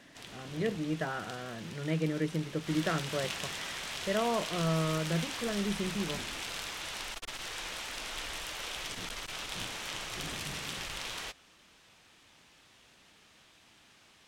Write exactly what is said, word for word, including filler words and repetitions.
a miglior vita, uh, non è che ne ho risentito più di tanto, ecco, però uh, da piccola ne risentivo.